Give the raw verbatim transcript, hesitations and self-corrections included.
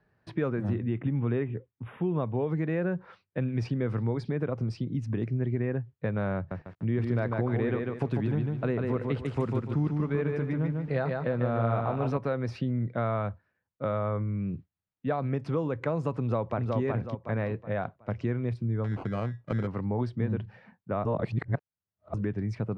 speelde, ja. die, die klim volledig full naar boven gereden. En misschien met vermogensmeter had hij misschien iets brekender gereden. En uh, nu heeft hij mij gewoon gereden voor te winnen. winnen. Allee, Allee, voor, voor echt voor de, de Tour proberen te winnen. Ja. Ja. En uh, uh, anders had hij misschien... Uh, um, ja, met wel de kans dat hem zou parkeren. Zou parkeren. En hij, ja, parkeren heeft hij nu wel niet gedaan. En met een vermogensmeter, dat als je niet kan beter inschatten.